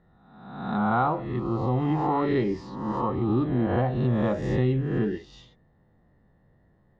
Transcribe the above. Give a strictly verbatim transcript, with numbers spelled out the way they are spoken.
Well, it was only four days before he would be back in that same village.